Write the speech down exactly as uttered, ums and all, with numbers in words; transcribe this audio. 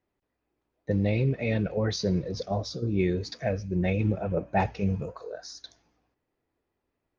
The name Ann Orson is also used as the name of a backing vocalist.